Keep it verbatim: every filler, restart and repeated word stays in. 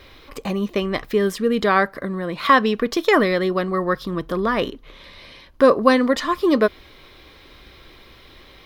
anything that feels really dark and really heavy, particularly when we're working with the light. But when we're talking about